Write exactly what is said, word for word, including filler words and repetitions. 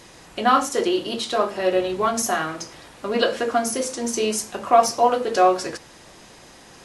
In our study, each dog heard only one sound, and we looked for consistencies across all of the dogs.